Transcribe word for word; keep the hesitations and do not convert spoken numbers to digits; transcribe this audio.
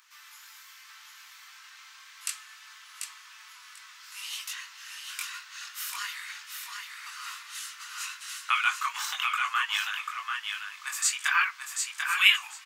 Habrá como un cromaño, un cromaño, necesitar, necesitar fuego.